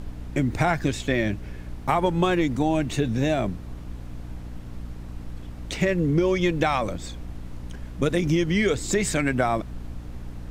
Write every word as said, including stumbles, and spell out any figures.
in Pakistan, our money going to them, ten million dollars, but they give you a six hundred dollars.